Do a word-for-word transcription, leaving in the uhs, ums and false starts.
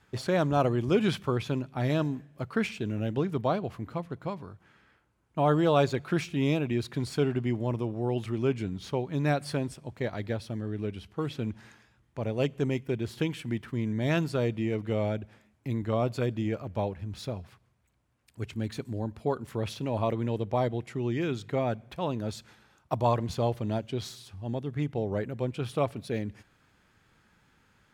I say I'm not a religious person. I am a Christian, and I believe the Bible from cover to cover. Now, I realize that Christianity is considered to be one of the world's religions. So in that sense, okay, I guess I'm a religious person, but I like to make the distinction between man's idea of God and God's idea about himself, which makes it more important for us to know, how do we know the Bible truly is God telling us about himself and not just some other people writing a bunch of stuff and saying,